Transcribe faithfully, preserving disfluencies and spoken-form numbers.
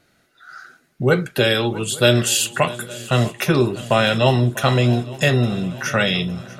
Webdale was then struck and killed by an oncoming N train.